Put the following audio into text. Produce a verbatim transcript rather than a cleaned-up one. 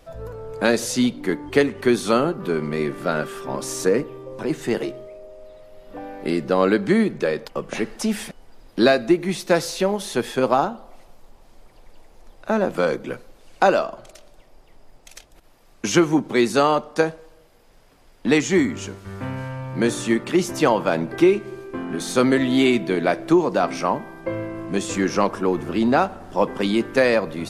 ainsi que quelques-uns de mes vins français préférés. Et dans le but d'être objectif, la dégustation se fera à l'aveugle. Alors, je vous présente les juges. Monsieur Christian Vanquet, le sommelier de la Tour d'Argent, Monsieur Jean-Claude Vrina, propriétaire du